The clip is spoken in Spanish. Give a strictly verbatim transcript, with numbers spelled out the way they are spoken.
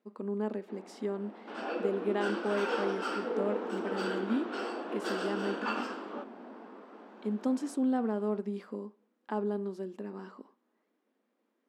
con una reflexión del gran poeta y escritor Ibrahim Ali que se llama El trabajo. Entonces un labrador dijo: háblanos del trabajo.